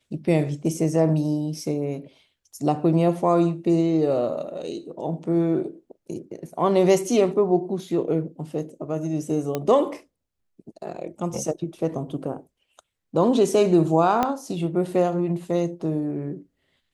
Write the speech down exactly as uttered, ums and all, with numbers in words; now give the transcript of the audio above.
Il peut inviter ses amis. C'est la première fois, il peut, euh, on peut, on investit un peu beaucoup sur eux, en fait, à partir de seize ans. Donc, euh, quand il s'agit de fête, en tout cas. Donc, j'essaye de voir si je peux faire une fête euh,